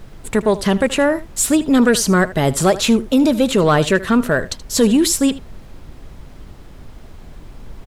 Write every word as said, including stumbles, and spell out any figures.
Comfortable temperature? Sleep Number smart beds let you individualize your comfort, so you sleep